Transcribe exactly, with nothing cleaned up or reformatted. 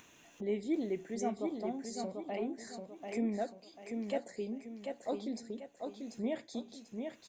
Les villes les plus importantes sont Aït, Kumnok, Katrine, Okiltri, Muirkik,